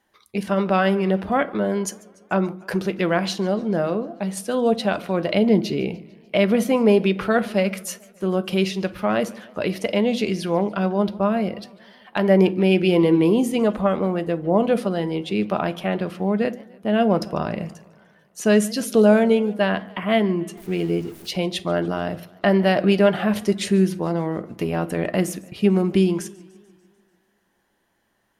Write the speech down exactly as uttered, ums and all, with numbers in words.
If I'm buying an apartment, I'm completely rational. No, I still watch out for the energy. Everything may be perfect, the location, the price, but if the energy is wrong, I won't buy it. And then it may be an amazing apartment with a wonderful energy, but I can't afford it, then I won't buy it. So it's just learning that and really changed my life, and that we don't have to choose one or the other as human beings.